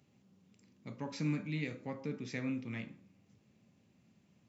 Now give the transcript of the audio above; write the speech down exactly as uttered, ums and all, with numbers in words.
approximately a quarter to seven tonight.